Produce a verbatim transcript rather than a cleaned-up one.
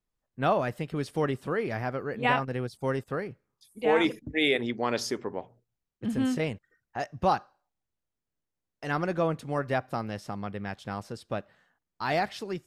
No, I think it was forty-three. I have it written yeah. down that it was forty-three. forty-three, yeah. And he won a Super Bowl. It's mm-hmm. insane. Uh, but, and I'm going to go into more depth on this on Monday Match Analysis, but I actually